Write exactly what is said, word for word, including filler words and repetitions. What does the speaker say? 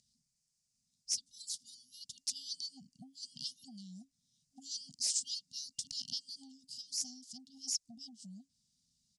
Suppose one were to turn in one avenue, run straight back to the inn and lock himself into his bedroom,